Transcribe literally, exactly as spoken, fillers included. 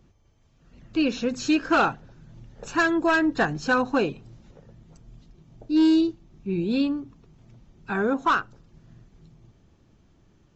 第十七课，参观展销会。一、语音儿化。